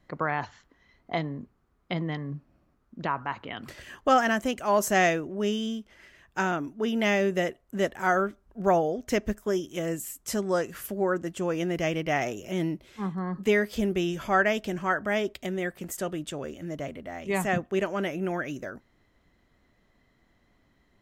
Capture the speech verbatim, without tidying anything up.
a breath and, and then dive back in. Well, and I think also we, um, we know that, that our role typically is to look for the joy in the day to day, and mm-hmm. there can be heartache and heartbreak, and there can still be joy in the day to day. So we don't want to ignore either.